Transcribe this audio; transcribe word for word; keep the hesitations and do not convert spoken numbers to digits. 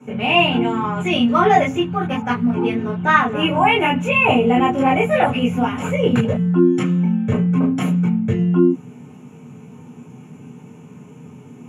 Menos. Sí, vos lo decís porque estás muy bien dotada. Y bueno, che, la naturaleza lo quiso así.